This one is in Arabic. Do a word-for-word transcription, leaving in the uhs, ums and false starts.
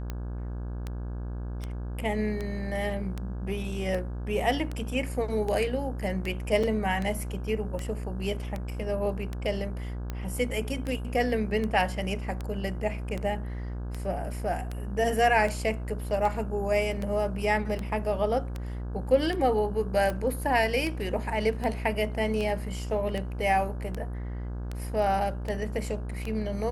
كان بي بيقلب كتير في موبايله، وكان بيتكلم مع ناس كتير، وبشوفه بيضحك كده وهو بيتكلم. حسيت اكيد بيتكلم بنت عشان يضحك كل الضحك ده. ف... فده زرع الشك بصراحة جوايا ان هو بيعمل حاجة غلط. وكل ما ب- ببص عليه بيروح قلبها لحاجة تانية في الشغل بتاعه كده. فابتديت اشك فيه من النقطة